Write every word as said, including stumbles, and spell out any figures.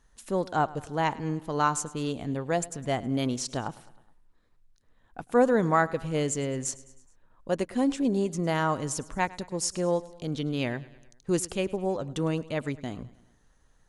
filled up with Latin, philosophy, and the rest of that ninny stuff. A further remark of his is, what the country needs now is a practical, skilled engineer who is capable of doing everything.